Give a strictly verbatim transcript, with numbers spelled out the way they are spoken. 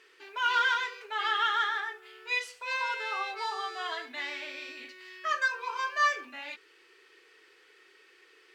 Man, man is for the woman made, and the woman made.